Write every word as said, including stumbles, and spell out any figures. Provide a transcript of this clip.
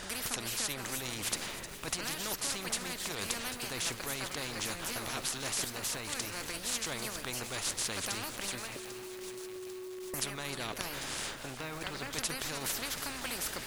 Griffon seemed relieved, but it did not seem to me good that they should brave danger and perhaps lessen their safety, strength being the best safety. Things were made up, and though it was a bitter pill,